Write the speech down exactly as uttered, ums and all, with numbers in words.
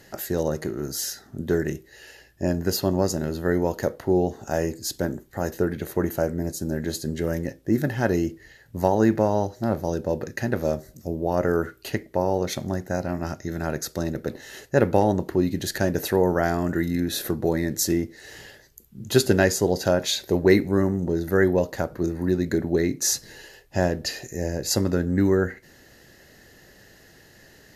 feel like it was dirty. And this one wasn't. It was a very well kept pool. I spent probably thirty to forty-five minutes in there just enjoying it. They even had a volleyball, not a volleyball, but kind of a, a water kickball or something like that. I don't know how, even how to explain it, but they had a ball in the pool you could just kind of throw around or use for buoyancy. Just a nice little touch. The weight room was very well kept with really good weights. Had uh, some of the newer